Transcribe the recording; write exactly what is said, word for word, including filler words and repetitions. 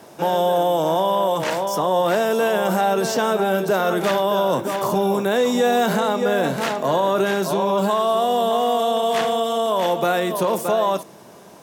ما سائل هر شب درگاه، خونه همه آرزوها، بیت و فاطمه